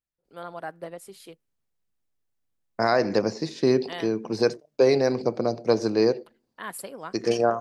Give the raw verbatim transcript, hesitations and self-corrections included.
Meu namorado deve assistir. Ah, ele deve assistir, porque É. o Cruzeiro tá bem, né, no Campeonato Brasileiro. Ah, sei lá. Se ganhar